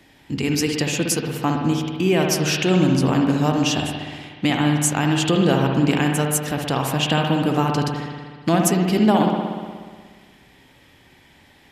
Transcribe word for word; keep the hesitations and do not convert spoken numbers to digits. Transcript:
in dem sich der Schütze befand, nicht eher zu stürmen, so ein Behördenchef. Mehr als eine Stunde hatten die Einsatzkräfte auf Verstärkung gewartet. neunzehn Kinder und